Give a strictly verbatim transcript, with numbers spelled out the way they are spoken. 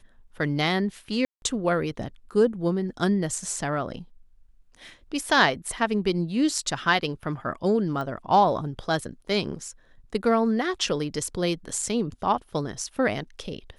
for Nan feared to worry that good woman unnecessarily. Besides, having been used to hiding from her own mother all unpleasant things, the girl naturally displayed the same thoughtfulness for Aunt Kate.